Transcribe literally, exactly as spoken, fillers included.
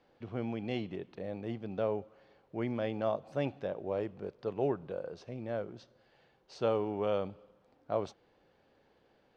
when we need it. And even though we may not think that way, but the Lord does. He knows. So um, I was